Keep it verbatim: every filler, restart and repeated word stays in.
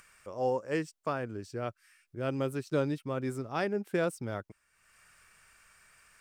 Oh, echt peinlich, ja. Kann man sich da nicht mal diesen einen Vers merken?